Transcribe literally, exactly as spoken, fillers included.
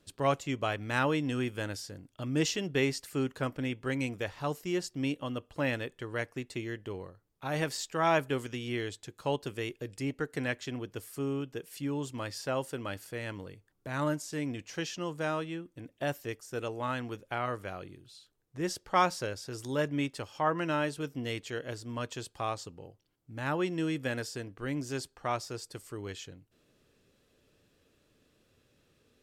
It's brought to you by Maui Nui Venison, a mission-based food company bringing the healthiest meat on the planet directly to your door. I have strived over the years to cultivate a deeper connection with the food that fuels myself and my family, balancing nutritional value and ethics that align with our values. This process has led me to harmonize with nature as much as possible. Maui Nui Venison brings this process to fruition.